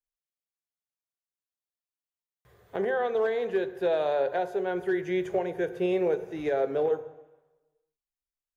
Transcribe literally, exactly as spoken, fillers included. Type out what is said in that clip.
I'm here on the range at uh, S M M three G twenty fifteen with the uh, Miller